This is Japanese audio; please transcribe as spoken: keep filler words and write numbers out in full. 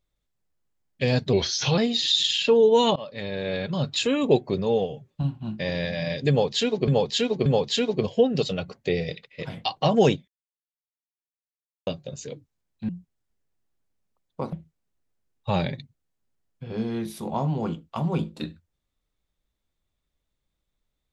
えっと、最初は、えーまあ中国の、うんうん。えーでも中国、でも中国、でも中国の本土じゃなくて、えはい。あ、アモイだったんですよ。うん。そうだね。はい。えー、そう、アモイ。アモイって